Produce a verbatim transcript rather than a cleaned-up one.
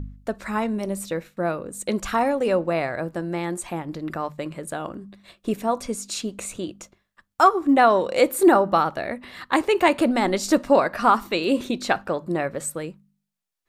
The Prime Minister froze, entirely aware of the man's hand engulfing his own. He felt his cheeks heat. "Oh, no, it's no bother. I think I can manage to pour coffee," he chuckled nervously.